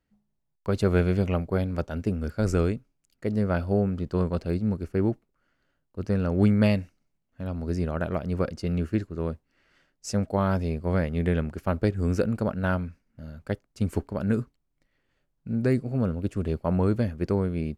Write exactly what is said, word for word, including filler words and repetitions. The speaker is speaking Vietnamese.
Quay trở về với việc làm quen và tán tỉnh người khác giới. Cách đây vài hôm thì tôi có thấy một cái Facebook có tên là Wingman hay là một cái gì đó đại loại như vậy trên newsfeed của tôi. Xem qua thì có vẻ như đây là một cái fanpage hướng dẫn các bạn nam à, cách chinh phục các bạn nữ. Đây cũng không phải là một cái chủ đề quá mới về với tôi, vì